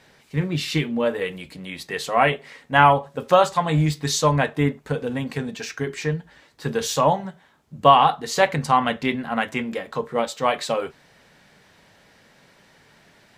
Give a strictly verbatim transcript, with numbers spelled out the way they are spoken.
You can even be shitting weather and you can use this, alright? Now, the first time I used this song, I did put the link in the description to the song, but the second time I didn't, and I didn't get a copyright strike, so